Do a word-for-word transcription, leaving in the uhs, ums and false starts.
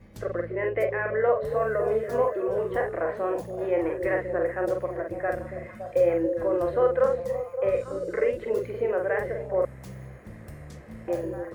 Nuestro presidente AMLO son lo mismo y mucha razón tiene. Gracias, Alejandro, por platicar eh, con nosotros. Eh, Rich, muchísimas gracias por... Eh,